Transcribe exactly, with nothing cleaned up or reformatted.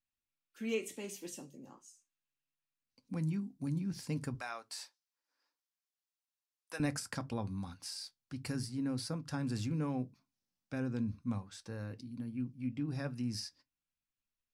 create space for something else. When you when you think about the next couple of months, because, you know, sometimes, as you know better than most, uh, you know, you, you do have these